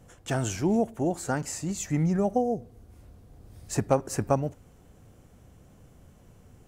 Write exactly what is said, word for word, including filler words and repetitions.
quinze jours pour cinq, six, huit mille euros. C'est pas, c'est pas mon...